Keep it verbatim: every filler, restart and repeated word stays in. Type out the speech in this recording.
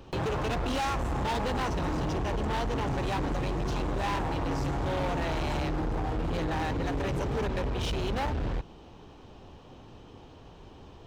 Icroterapia Modena, siamo una società di Modena, operiamo da venticinque anni nel settore delle attrezzature per piscine.